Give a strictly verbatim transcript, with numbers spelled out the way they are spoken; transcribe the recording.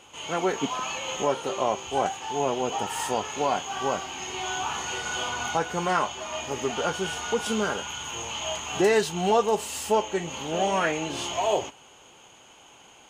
No, wait. What the, oh, what? What, what the fuck? What? What? I come out of the, I says, what's the matter? There's motherfucking grinds. Oh.